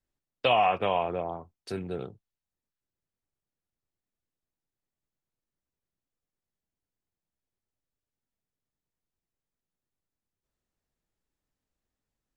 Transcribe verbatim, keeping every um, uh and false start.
对啊，对啊，对啊，真的。